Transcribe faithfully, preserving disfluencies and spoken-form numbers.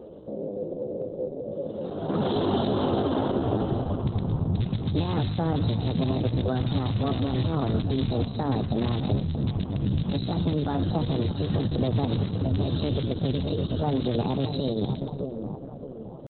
Now scientists have been able to work out what went on deep inside the mountain. The second-by-second sequence of events that triggered the predicted explosion ever seen.